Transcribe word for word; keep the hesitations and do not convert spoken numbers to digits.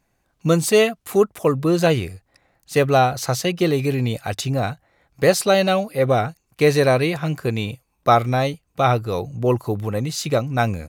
मोनसे फुट फल्टबो जायो जेब्ला सासे गेलेगिरिनि आथिङा बेसलाइनाव एबा गेजेरारि हांखोनि बारनाय बाहागोआव बलखौ बुनायनि सिगां नाङो।